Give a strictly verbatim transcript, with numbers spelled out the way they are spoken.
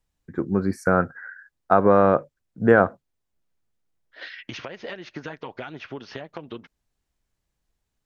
muss ich sagen. Aber ja, Ich weiß ehrlich gesagt auch gar nicht, wo das herkommt und